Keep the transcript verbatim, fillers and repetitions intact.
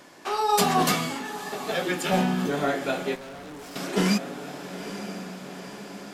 Oh. Every time your heart that gets